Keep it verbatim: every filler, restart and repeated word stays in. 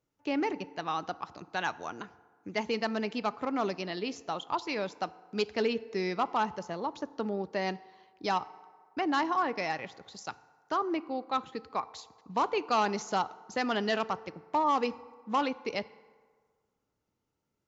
kaikkein merkittävää on tapahtunut tänä vuonna. Me tehtiin tämmöinen kiva kronologinen listaus asioista, mitkä liittyy vapaaehtoiseen lapsettomuuteen, ja mennään ihan aikajärjestyksessä. Tammikuu kaksikymmentäkaksi. Vatikaanissa semmoinen neropatti kuin Paavi valitti, että